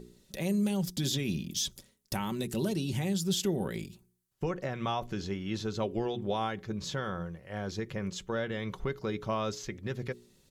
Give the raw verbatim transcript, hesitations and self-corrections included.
and mouth disease. Tom Nicoletti has the story. Foot and mouth disease is a worldwide concern as it can spread and quickly cause significant